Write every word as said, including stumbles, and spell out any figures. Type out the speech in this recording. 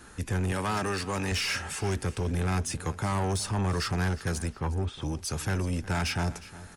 Ítélni a városban, és folytatódni látszik a káosz, hamarosan elkezdik a hosszú utca felújítását,